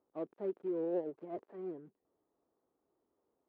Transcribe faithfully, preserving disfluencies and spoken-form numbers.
I'll take you all, Cat Sam.